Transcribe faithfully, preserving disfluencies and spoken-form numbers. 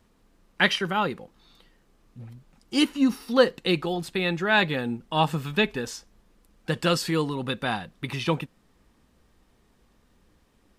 extra valuable. If you flip a Goldspan Dragon off of Evictus, that does feel a little bit bad, because you don't get